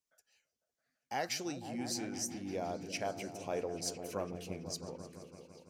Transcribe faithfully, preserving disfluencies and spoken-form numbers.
actually uses the uh, the chapter titles from King's book.